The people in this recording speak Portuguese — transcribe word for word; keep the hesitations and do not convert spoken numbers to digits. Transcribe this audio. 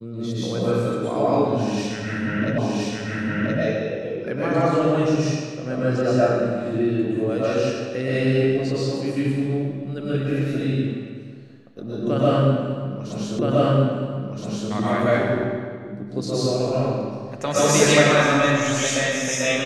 Isto não é factual, mas é, é mais ou menos também baseado que eu vejo, é a população que vive na periferia do Carrão, nós estamos no Carrão, nós estamos no Carrão, população rural. Então seria mais ou menos